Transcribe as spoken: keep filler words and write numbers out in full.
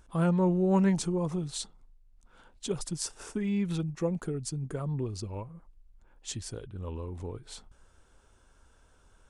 I am a warning to others, just as thieves and drunkards and gamblers are," she said in a low voice.